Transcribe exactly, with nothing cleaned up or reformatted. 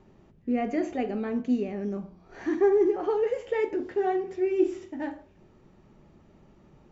We are just like a monkey, I don't know. You always like to climb trees.